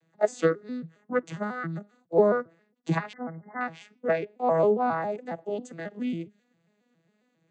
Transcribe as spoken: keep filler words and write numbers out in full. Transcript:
a certain return or cash on cash, right, R O I that ultimately